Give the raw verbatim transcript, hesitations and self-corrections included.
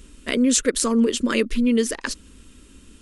manuscripts on which my opinion is asked.